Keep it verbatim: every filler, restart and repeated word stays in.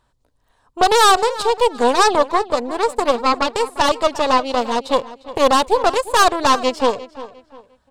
મને આનંદ છે કે ઘણા લોકો તંદુરસ્ત રહેવા માટે સાયકલ ચલાવી રહ્યા છે. તેનાથી મને સારું લાગે છે.